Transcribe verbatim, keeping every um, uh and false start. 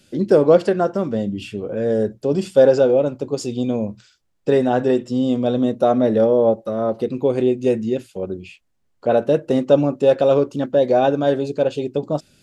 Então, eu gosto de treinar também, bicho. É, tô de férias agora, não tô conseguindo treinar direitinho, me alimentar melhor, tá? Porque com correria dia a dia é foda, bicho. O cara até tenta manter aquela rotina pegada, mas às vezes o cara chega tão cansado.